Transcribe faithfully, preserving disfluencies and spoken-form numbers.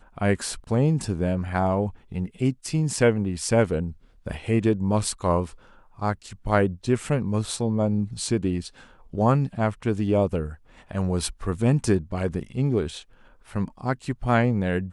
I explained to them how, in eighteen seventy-seven, the hated Moscow occupied different Muslim cities one after the other, and was prevented by the English from occupying their